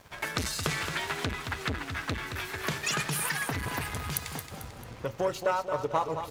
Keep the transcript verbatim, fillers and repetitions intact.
The fourth stop of the pop-up